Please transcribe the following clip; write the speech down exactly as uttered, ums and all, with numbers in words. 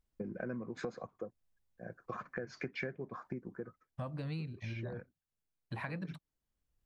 بالقلم الرصاص اكتر، آه، كتخ- كسكتشات وتخطيط وكده. طب جميل. مش ال- الحاجات دي مش